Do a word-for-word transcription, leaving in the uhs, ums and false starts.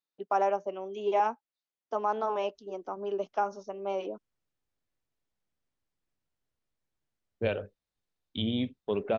palabras en un día, tomándome quinientos mil descansos en medio. Claro. Y por cada